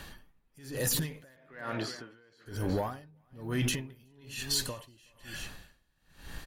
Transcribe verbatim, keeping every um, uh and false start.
His ethnic background is diverse with Hawaiian, Norwegian, English, Scottish,